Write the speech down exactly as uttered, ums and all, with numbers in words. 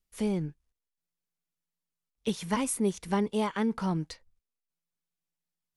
Film. Ich weiß nicht, wann er ankommt.